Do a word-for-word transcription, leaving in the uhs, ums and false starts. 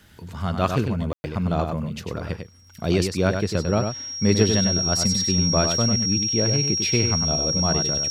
वहां दाखिल होने वाले हमलावरों ने छोड़ा है। आई एस पी आर के सरबराह मेजर जनरल आसिम सलीम बाजवा ने ट्वीट किया है कि छह हमलावर मारे जा चुके